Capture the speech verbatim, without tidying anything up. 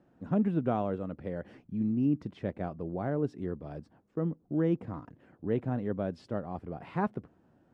hundreds of dollars on a pair, you need to check out the wireless earbuds from Raycon. Raycon earbuds start off at about half the